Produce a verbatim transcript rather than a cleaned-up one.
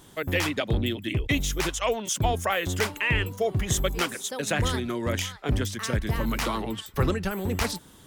A Daily Double meal deal. Each with its own small fries, drink, and four-piece McNuggets. So There's actually no rush. I'm just excited for McDonald's. For limited time only, prices...